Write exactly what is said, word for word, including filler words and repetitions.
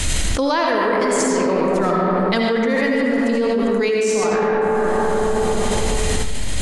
The latter were instantly overthrown, and were driven from the field with great slaughter.